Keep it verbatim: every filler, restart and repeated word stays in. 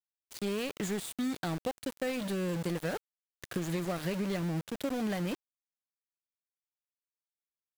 qui est je suis un portefeuille de, d'éleveurs que je vais voir régulièrement tout au long de l'année.